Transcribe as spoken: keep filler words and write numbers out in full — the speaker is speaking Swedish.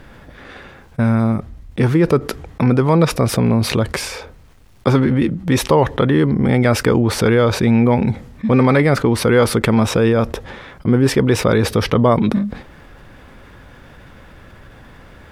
Uh, jag vet att ja, men det var nästan som någon slags... Alltså vi, vi startade ju med en ganska oseriös ingång. Och när man är ganska oseriös så kan man säga att ja, men vi ska bli Sveriges största band. Mm.